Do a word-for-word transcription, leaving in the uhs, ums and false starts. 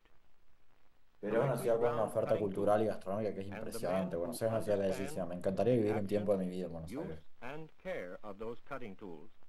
Pero es una ciudad con una oferta cultural y gastronómica que es impresionante. Buenos Aires es una ciudad bellísima. Me encantaría vivir un tiempo de mi vida en Buenos Aires.